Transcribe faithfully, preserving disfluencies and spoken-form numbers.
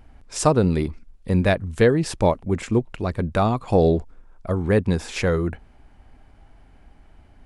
Suddenly, in that very spot which looked like a dark hole, a redness showed.